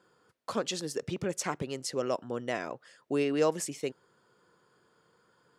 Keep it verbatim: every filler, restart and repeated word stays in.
consciousness that people are tapping into a lot more now. We we obviously think